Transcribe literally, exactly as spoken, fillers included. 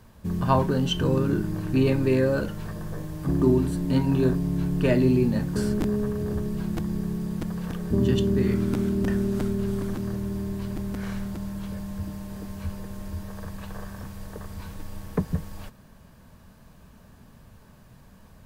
How to install VMware tools in your Kali Linux. Just wait.